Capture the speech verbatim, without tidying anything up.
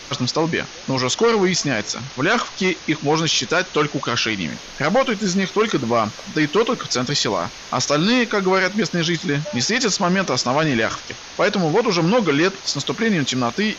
в каждом столбе. Но уже скоро выясняется, в ляховке их можно считать только украшениями. Работают из них только два, да и то только в центре села. Остальные, как говорят местные жители, не светят с момента основания ляховки. Поэтому вот уже много лет с наступлением темноты